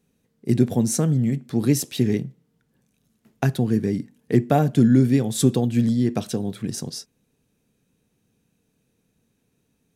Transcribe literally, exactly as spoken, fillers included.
et de prendre cinq minutes pour respirer à ton réveil et pas te lever en sautant du lit et partir dans tous les sens.